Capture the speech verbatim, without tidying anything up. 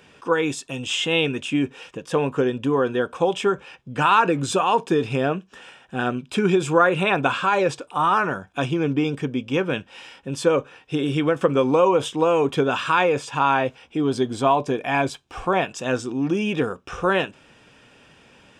grace and shame that you that someone could endure in their culture, God exalted him um, to his right hand, the highest honor a human being could be given. And so he, he went from the lowest low to the highest high. He was exalted as prince, as leader, prince.